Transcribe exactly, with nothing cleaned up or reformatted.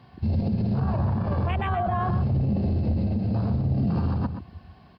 Hey Laura.